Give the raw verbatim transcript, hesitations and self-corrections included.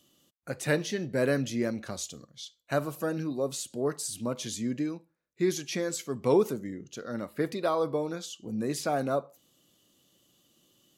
Attention BetMGM customers. Have a friend who loves sports as much as you do? Here's a chance for both of you to earn a fifty dollars bonus when they sign up.